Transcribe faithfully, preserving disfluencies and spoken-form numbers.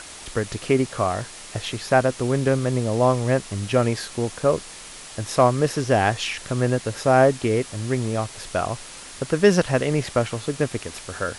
whispered to Katy Carr, as she sat at the window mending a long rent in Johnny's school coat, and saw Missus Ashe come in at the side gate and ring the office bell, that the visit had any special significance for her.